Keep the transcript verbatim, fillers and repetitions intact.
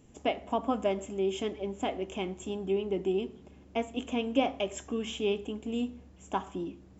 expect proper ventilation inside the canteen during the day as it can get excruciatingly stuffy